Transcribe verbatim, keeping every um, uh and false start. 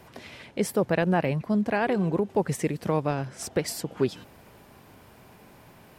e sto per andare a incontrare un gruppo che si ritrova spesso qui.